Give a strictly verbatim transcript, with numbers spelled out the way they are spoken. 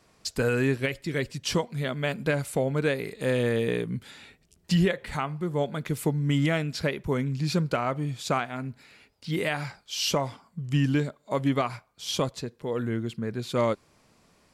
stadig rigtig, rigtig tung her mandag formiddag. Øh, de her kampe, hvor man kan få mere end tre point, ligesom Derby-sejren, de er så vilde, og vi var så tæt på at lykkes med det. Så